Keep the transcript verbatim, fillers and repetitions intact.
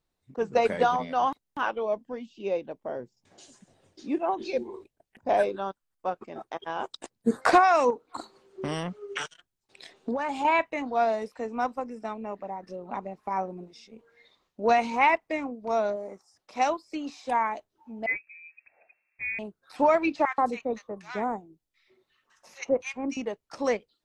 because they okay, don't man. know how to appreciate a person. You don't get paid on the fucking app. Coke. Hmm? What happened was, because motherfuckers don't know, but I do. I've been following this shit. What happened was Kelsey shot and Tory tried to take the gun to empty the clip.